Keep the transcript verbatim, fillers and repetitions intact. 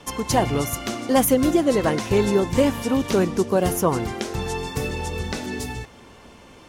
Escucharlos, la semilla del Evangelio dé fruto en tu corazón.